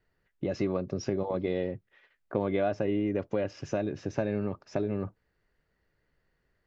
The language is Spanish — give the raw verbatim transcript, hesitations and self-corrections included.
Y así, pues entonces como que, como que vas ahí, después se sale, se salen unos, salen unos